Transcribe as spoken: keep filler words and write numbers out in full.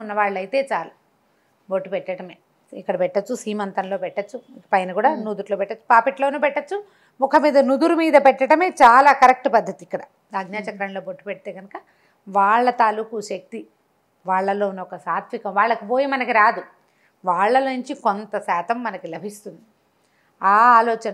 ఉన్న వాళ్ళైతే చాలు బొట్టు పెట్టడమే. ఇక్కడ పెట్టచ్చు, సీమంతంలో పెట్టచ్చు, పైన కూడా నుదుట్లో పెట్టచ్చు, పాపెట్లోనూ పెట్టచ్చు, ముఖం మీద నుదురు మీద పెట్టడమే చాలా కరెక్ట్ పద్ధతి. ఇక్కడ ఆజ్ఞాచక్రంలో బొట్టు పెడితే కనుక వాళ్ళ తాలూకు శక్తి, వాళ్ళలో ఉన్న ఒక సాత్వికం వాళ్ళకి పోయి మనకి రాదు, వాళ్ళ నుంచి కొంత శాతం మనకి లభిస్తుంది. ఆ ఆలోచన